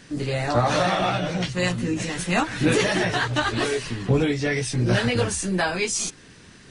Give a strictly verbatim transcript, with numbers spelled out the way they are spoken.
드려요. 아. 저희한테 의지하세요? 네. 오늘 의지하겠습니다. 네, 그렇습니다. 왜 시...